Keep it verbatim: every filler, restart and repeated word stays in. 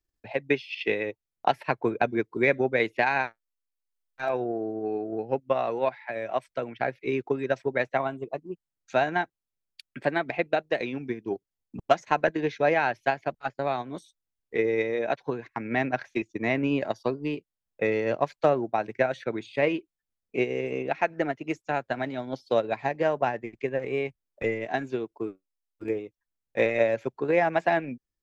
باحبش أصحى ك قبل الكلية بربع ساعة و وهوبا أروح أفطر ومش عارف إيه، كل ده في ربع ساعة وأنزل أجري، فأنا فأنا باحب أبدأ اليوم بهدوء، باصحى بدري شوية على الساعة سبعة، سبعة ونص آآ أدخل الحمام، أغسل سناني، أصلّي، آآ أفطر وبعد كده أشرب الشاي، آآ لحد ما تيجي الساعة تمانية ونص والّا حاجة، وبعد كده إيه، آآ أنزل الكلية. آآ في الكلية مثلًا